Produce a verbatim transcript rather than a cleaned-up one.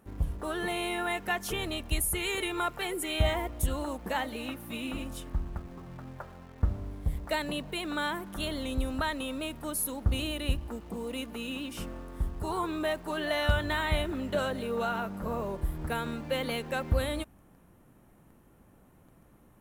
Uliweka chini kisiri mapenzi yetu kalificha. Kanipima akili nyumbani mikusubiri kukuridhisha. Kumbe kuleo nae mdoli wako kampeleka kwenye